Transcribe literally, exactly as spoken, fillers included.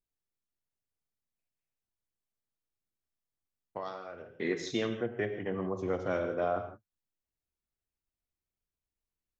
Joder, eh, siempre estoy escuchando música, o sea, de verdad.